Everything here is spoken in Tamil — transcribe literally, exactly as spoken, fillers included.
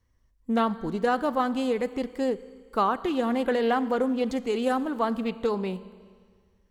நாம் புதிதாக வாங்கிய இடத்திற்கு காட்டு யானைகளெல்லாம் வரும் என்று தெரியாமல் வாங்கிவிட்டோமே.